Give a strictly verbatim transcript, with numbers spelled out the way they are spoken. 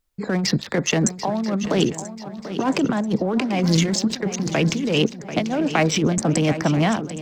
recurring subscriptions all in one place. Rocket Money organizes your subscriptions by due date and notifies you when something is coming up.